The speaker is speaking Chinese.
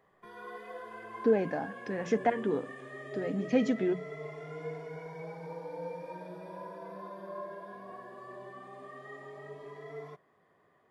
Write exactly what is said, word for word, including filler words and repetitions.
对的，对的，是单独。对，你可以就比如，